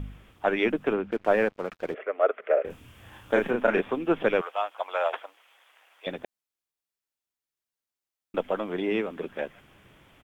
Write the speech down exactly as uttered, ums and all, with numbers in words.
அதை எடுக்கிறதுக்கு தயாரிப்பாளர் கடைசியில் மறுத்துட்டாரு. கடைசியில் தன்னுடைய சொந்த செலவு தான் கமலஹாசன் எனக்கு அந்த படம் வெளியே வந்திருக்காரு.